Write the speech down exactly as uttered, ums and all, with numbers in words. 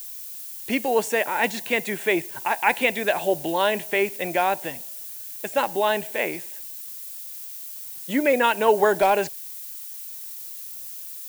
People will say, I just can't do faith. I, I can't do that whole blind faith in God thing. It's not blind faith. You may not know where God is.